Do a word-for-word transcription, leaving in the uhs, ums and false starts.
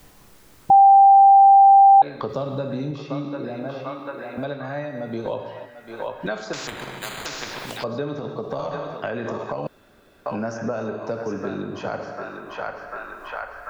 القطار ده بيمشي الى ما لا نهايه، ما بيقف. نفس الفكره، مقدمه القطار عائله القوم، الناس بقى اللي بتاكل بالمش عارف مش عارف مش عارف